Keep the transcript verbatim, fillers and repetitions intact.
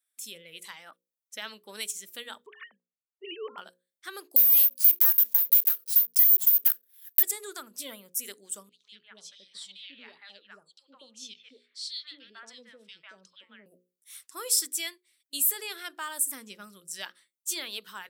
铁擂台哦，所以他们国内其实纷扰不好了。他们国内最大的反对党是真主党，而真主党竟然有自己的武装力量，而且叙利亚还有伊朗互动密切，势力跟政府非常同一时间，以色列和巴勒斯坦解放组织啊，竟然也跑来